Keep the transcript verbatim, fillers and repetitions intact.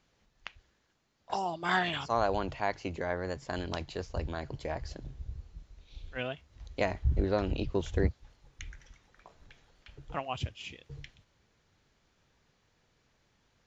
Oh, Mario. I saw that one Taxi Driver that sounded like just like Michael Jackson. Really? Yeah, he was on Equals three. I don't watch that shit.